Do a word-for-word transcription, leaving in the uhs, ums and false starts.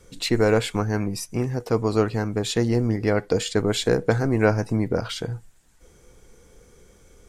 هیچی براش مهم نیست. این حتی بزرگ هم بشه، یه میلیارد داشته باشه، به همین راحتی میبخشه.